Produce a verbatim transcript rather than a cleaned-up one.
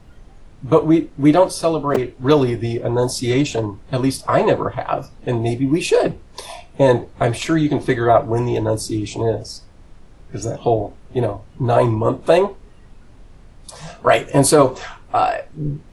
But we, we don't celebrate really the Annunciation, at least I never have, and maybe we should. And I'm sure you can figure out when the Annunciation is, because that whole, you know, nine-month thing. Right, and so uh,